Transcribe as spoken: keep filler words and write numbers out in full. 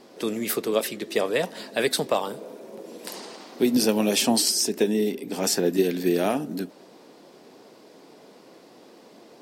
aux nuits photographiques de Pierre Vert avec son parrain. Oui, nous avons la chance cette année, grâce à la D L V A, de